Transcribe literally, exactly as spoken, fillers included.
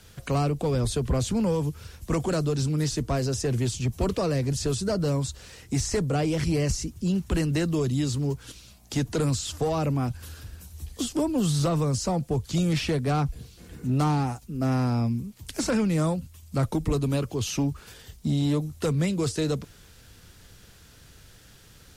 Claro, qual é o seu próximo novo? Procuradores municipais a serviço de Porto Alegre e seus cidadãos e Sebrae R S Empreendedorismo que transforma. Vamos avançar um pouquinho e chegar na, na essa reunião da cúpula do Mercosul, e eu também gostei da